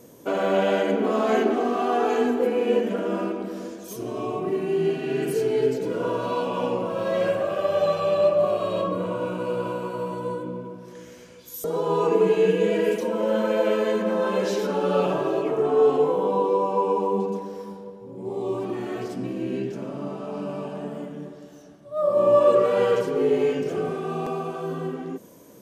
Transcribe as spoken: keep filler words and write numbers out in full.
And my life began, so is it now I have a man. So it when I shall grow old, oh let me die, oh let me die.